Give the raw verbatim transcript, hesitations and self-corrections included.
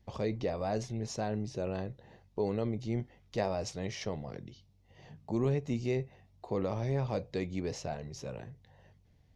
شاخهای گوزن سر میذارن، به اونا میگیم گوزنای شمالی. گروه دیگه کلاهای هاتداگی به سر میذارن.